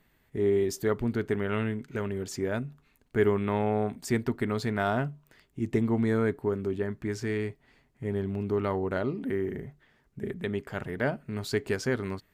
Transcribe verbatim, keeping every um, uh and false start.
eh, estoy a punto de terminar la, uni- la universidad, pero no siento que no sé nada y tengo miedo de cuando ya empiece en el mundo laboral eh, de, de mi carrera, no sé qué hacer, no